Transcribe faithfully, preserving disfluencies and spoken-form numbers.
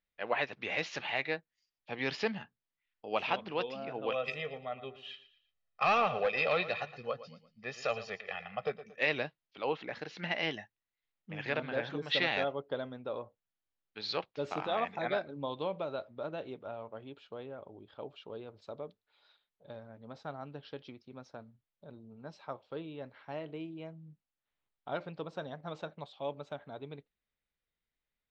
واحد بيحس بحاجه فبيرسمها. هو لحد هو هو دلوقتي هو هو زيرو ما عندوش. اه هو الاي اي لحد دلوقتي لسه وزك يعني عامه الاله في الاول في الاخر اسمها اله من مم، ما غير من عندهاش غير لسه مشاعر. مشاعر والكلام من ده، اه. بالظبط، بس تعرف فيعني حاجة، انا. الموضوع بدأ بدأ يبقى رهيب شوية أو يخوف شوية بسبب آه، يعني مثلا عندك شات جي بي تي مثلا. الناس حرفيا حاليا، عارف انت مثلا، يعني احنا مثلا احنا اصحاب مثلا، احنا قاعدين